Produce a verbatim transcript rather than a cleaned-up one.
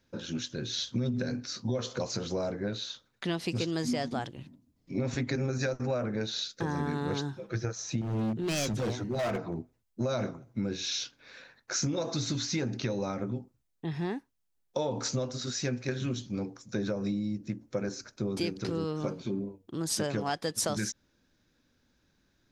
justas. No entanto, gosto de calças largas. Que não fiquem demasiado largas. Não fiquem demasiado largas. Estás ah, a ver? Gosto de uma coisa assim. Média. Se veja, largo, largo, mas que se note o suficiente que é largo. Uhum. Ou que se note o suficiente que é justo. Não que esteja ali, tipo, parece que estou tipo, dentro do fato. Não sei, uma lata de salsa.